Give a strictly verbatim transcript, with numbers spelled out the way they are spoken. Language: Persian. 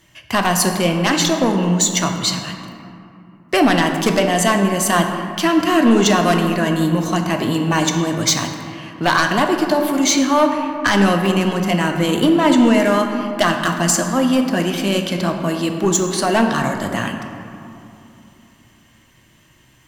توسط نشر ققنوس چاپ می شود. بماند که به نظر می رسد کمتر نوجوان ایرانی مخاطب این مجموعه باشد و اغلب کتاب فروشی ها عناوین متنوع این مجموعه را در قفسه های تاریخ کتاب های بزرگسالان قرار دادند.